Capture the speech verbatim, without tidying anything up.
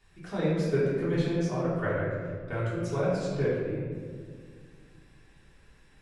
He claims that the commission is autocratic down to its last deputy.